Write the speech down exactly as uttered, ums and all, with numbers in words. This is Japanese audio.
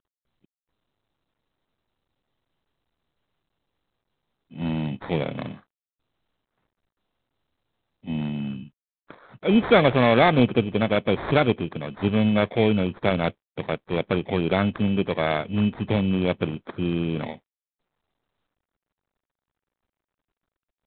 うん、そうだよね。うん。いつちゃんがそのラーメン行くときってなんかやっぱり調べていくの？自分がこういうの行きたいなとかって、やっぱりこういうランキングとか人気店にやっぱり行くの？